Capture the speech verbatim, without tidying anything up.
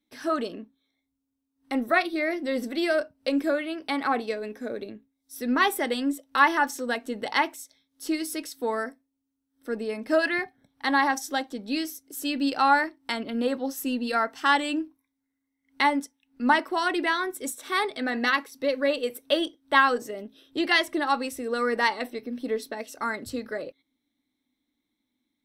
coding. And right here, there's video encoding and audio encoding. So in my settings, I have selected the X two sixty-four for the encoder, and I have selected use C B R and enable C B R padding. And my quality balance is ten and my max bitrate is eight thousand. You guys can obviously lower that if your computer specs aren't too great.